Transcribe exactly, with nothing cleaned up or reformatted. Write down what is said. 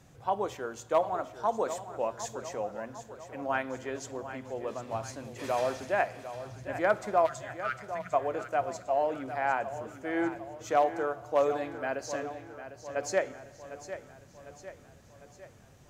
Publishers don't want to publish books for children in languages where people live on less than two dollars a day. And if you have two dollars, you have to think about what if that was all you had for food, shelter, clothing, medicine. That's it. That's it. That's it.